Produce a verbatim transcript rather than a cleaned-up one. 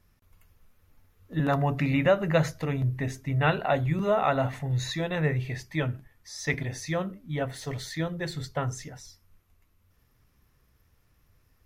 La motilidad gastrointestinal ayuda a las funciones de digestión, secreción y absorción de sustancias.